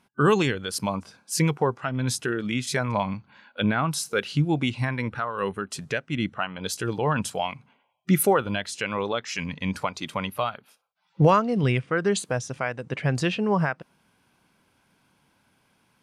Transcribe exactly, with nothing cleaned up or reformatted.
Earlier this month, Singapore Prime Minister Lee Hsien Loong announced that he will be handing power over to Deputy Prime Minister Lawrence Wong before the next general election in twenty twenty-five. Wong and Lee further specified that the transition will happen